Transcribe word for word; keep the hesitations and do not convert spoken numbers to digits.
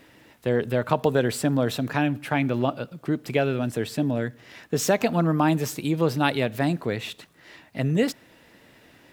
There, there are a couple that are similar, so I'm kind of trying to lo- group together the ones that are similar. The second one reminds us the evil is not yet vanquished. And this